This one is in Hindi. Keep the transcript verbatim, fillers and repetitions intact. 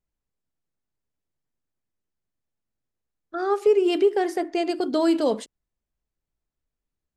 हाँ फिर ये भी कर सकते हैं, देखो दो ही तो ऑप्शन।